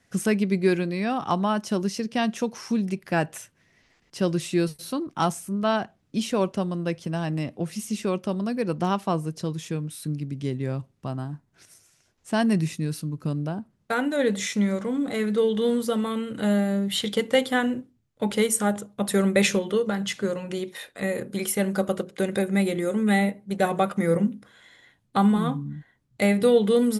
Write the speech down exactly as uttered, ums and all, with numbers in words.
kısa gibi görünüyor ama çalışırken çok full dikkat çalışıyorsun. Aslında iş ortamındakine hani ofis iş ortamına göre daha fazla çalışıyormuşsun gibi geliyor bana. Sen ne düşünüyorsun bu konuda? Ben de öyle düşünüyorum. Evde olduğum zaman e, şirketteyken okey saat atıyorum beş oldu ben çıkıyorum deyip e, bilgisayarımı kapatıp dönüp evime geliyorum ve bir daha bakmıyorum. Ama Hmm. evde olduğum